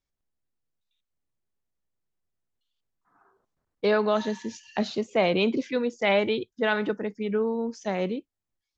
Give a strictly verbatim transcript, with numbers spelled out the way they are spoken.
Eu gosto de assis- assistir série. Entre filme e série, geralmente eu prefiro série.